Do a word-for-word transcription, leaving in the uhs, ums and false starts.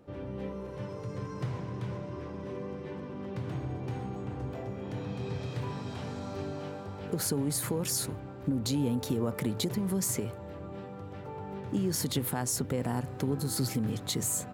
Eu sou o esforço no dia em que eu acredito em você. E isso te faz superar todos os limites.